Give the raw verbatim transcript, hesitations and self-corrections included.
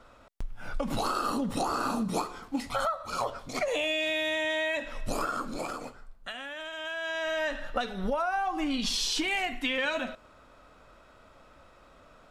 Like, holy shit, dude.